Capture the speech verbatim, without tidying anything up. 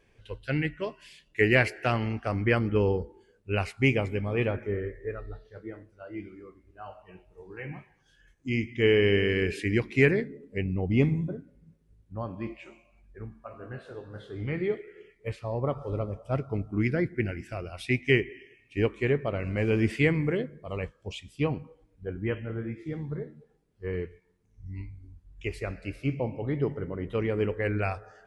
técnicos que ya están cambiando las vigas de madera que eran las que habían traído y originado el problema, y que, si Dios quiere, en noviembre, no han dicho, en un par de meses, dos meses y medio, esas obras podrán estar concluidas y finalizadas. Así que, si Dios quiere, para el mes de diciembre, para la exposición del viernes de diciembre, eh, que se anticipa un poquito, premonitoria de lo que es la,